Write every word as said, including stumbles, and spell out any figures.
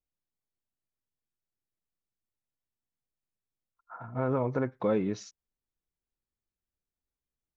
انا زي ما قلت لك كويس.